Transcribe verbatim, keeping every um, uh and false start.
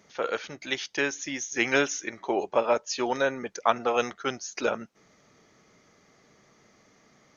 veröffentlichte sie Singles in Kooperationen mit anderen Künstlern.